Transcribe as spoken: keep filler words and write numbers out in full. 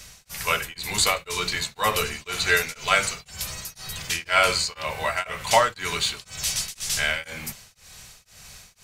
but he's Musa Ability's brother. He lives here in Atlanta. He has uh, or had a car dealership, and